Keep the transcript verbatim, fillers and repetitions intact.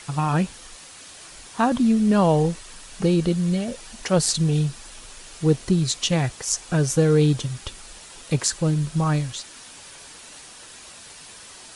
I? How do you know they didn't trust me with these checks as their agent? Exclaimed Myers.